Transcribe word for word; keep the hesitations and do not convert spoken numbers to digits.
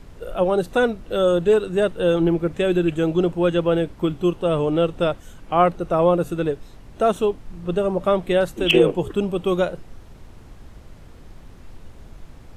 افغانستان ډېر زیات نیمګړتیاوې د جنګونو په وجه باندې کلتور ته هنر ته آرټ ته تاوان رسېدلی تاسو په دغه مقام کې یاست د یو پښتون په توګه